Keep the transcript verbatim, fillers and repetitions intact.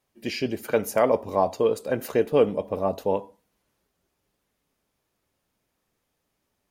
Der elliptische Differentialoperator ist ein Fredholm-Operator.